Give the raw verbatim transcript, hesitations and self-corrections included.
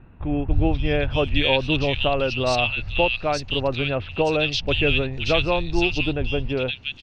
Tu głównie chodzi o dużą salę dla spotkań, prowadzenia szkoleń, posiedzeń zarządu. Budynek będzie